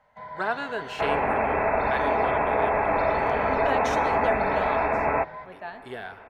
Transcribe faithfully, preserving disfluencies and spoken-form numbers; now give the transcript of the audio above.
Rather than shame her, though, I didn't want to be like, oh, actually, they're not. Like that? Yeah.